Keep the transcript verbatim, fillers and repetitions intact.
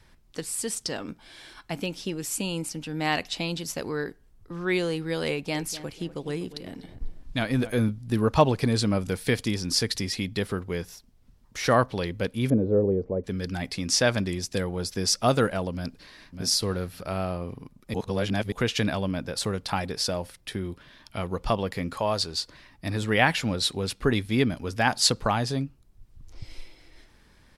the system, I think he was seeing some dramatic changes that were really, really against, against what he what believed, he believed in. in. Now, in the, in the Republicanism of the fifties and sixties, he differed with sharply, but even as early as like the mid nineteen seventies, there was this other element, this sort of uh, Christian element that sort of tied itself to uh, Republican causes. And his reaction was was pretty vehement. Was that surprising?